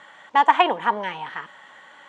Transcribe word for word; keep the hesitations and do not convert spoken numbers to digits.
แล้วจะให้หนูทำไงอะคะ